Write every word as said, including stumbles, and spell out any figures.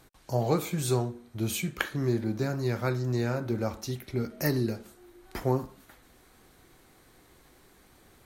En refusant de supprimer le dernier alinéa de l'article L.